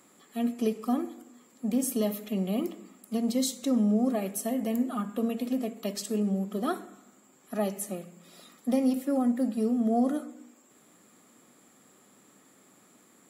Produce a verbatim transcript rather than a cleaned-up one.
and click on this left indent. Then just to move right side, then automatically that text will move to the right side. Then if you want to give more